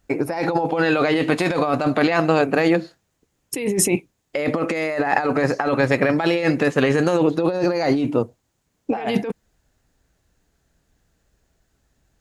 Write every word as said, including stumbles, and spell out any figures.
¿Sabes cómo ponen los gallos pechitos cuando están peleando entre ellos? Sí, sí, sí. Es porque la- a lo que, a lo que se creen valientes se le dicen, no, tú tú que te crees gallito. ¿Sabes? Gallito.